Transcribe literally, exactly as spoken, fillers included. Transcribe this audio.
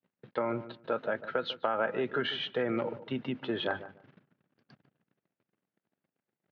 toont dat er kwetsbare ecosystemen op die diepte zijn.